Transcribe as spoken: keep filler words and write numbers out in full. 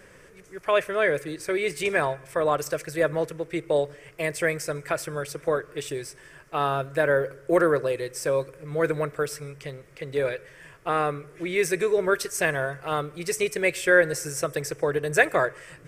you're probably familiar with. So we use Gmail for a lot of stuff because we have multiple people answering some customer support issues uh, that are order related, so more than one person can, can do it. Um, we use the Google Merchant Center. Um, you just need to make sure, and this is something supported in Zencart,